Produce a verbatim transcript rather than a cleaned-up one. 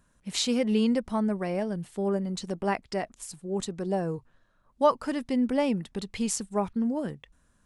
If she had leaned upon the rail and fallen into the black depths of water below, what could have been blamed but a piece of rotten wood?